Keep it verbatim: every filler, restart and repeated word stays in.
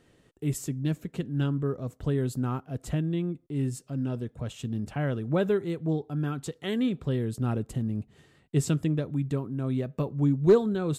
a significant number of players not attending is another question entirely. Whether it will amount to any players not attending is something that we don't know yet, but we will know